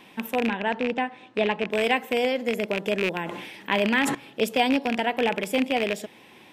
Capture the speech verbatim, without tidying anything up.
una forma gratuita y a la que poder acceder desde cualquier lugar. Además, este año contará con la presencia de los